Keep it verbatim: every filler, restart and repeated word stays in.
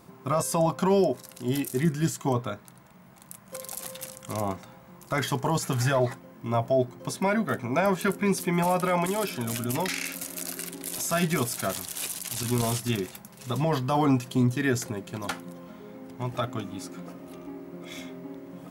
Рассела Кроу и Ридли Скотта. Вот. Так что просто взял на полку. Посмотрю как. Да, я вообще, в принципе, мелодрамы не очень люблю, но сойдет, скажем, за девяносто девять. Да, может, довольно-таки интересное кино. Вот такой диск.